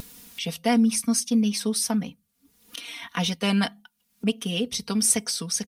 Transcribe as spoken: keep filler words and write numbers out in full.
že v té místnosti nejsou sami. A že ten Mickey při tom sexu se